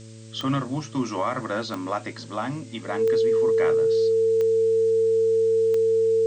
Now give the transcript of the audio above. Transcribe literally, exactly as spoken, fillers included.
Són arbustos o arbres amb làtex blanc i branques bifurcades.